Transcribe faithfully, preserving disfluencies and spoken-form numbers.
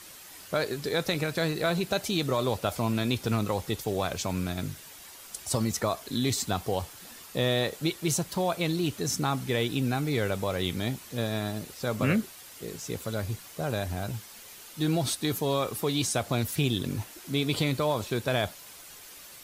Jag, jag tänker att jag, jag har hittat tio bra låtar från nittonhundraåttiotvå här som, som vi ska lyssna på. Eh, vi, vi ska ta en liten snabb grej innan vi gör det bara, Jimmy. Eh, så jag bara mm. se om jag hittar det här. Du måste ju få, få gissa på en film. Vi, vi kan ju inte avsluta det här